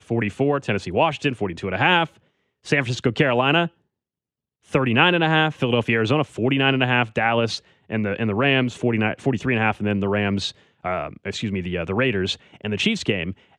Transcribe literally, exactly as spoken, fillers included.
forty-four. Tennessee, Washington, forty-two and a half. San Francisco, Carolina, thirty-nine and a half. Philadelphia, Arizona, forty-nine and a half. Dallas and the and the Rams, forty-nine, forty-three and a half. And then the Rams, um, excuse me, the uh, the Raiders and the Chiefs game.